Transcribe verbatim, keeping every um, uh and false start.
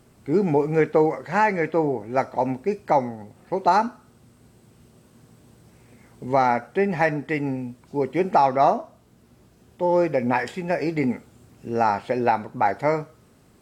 cứ mỗi người tù, hai người tù là có một cái còng số tám. Và trên hành trình của chuyến tàu đó, tôi đã nảy sinh ra ý định là sẽ làm một bài thơ